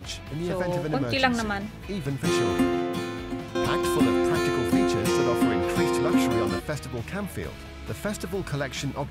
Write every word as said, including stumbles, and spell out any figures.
In the so, event of an emergency, even for children. Packed full of practical features that offer increased luxury on the festival campfield, the festival collection